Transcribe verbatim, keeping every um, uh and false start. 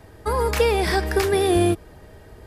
के हक में